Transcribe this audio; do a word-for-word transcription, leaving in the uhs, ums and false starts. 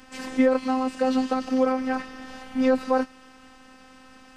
экспертного, скажем так, уровня, не спортивного.